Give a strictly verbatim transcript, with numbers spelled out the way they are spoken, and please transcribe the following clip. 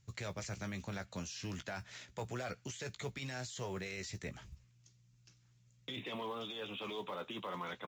¿Qué va a pasar también con la consulta popular? ¿Usted qué opina sobre ese tema? Cristian, muy buenos días. Un saludo para ti, para María